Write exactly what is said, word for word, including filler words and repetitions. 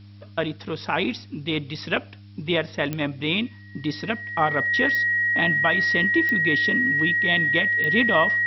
erythrocytes, they disrupt their cell membrane, disrupt or ruptures, and by centrifugation we can get rid of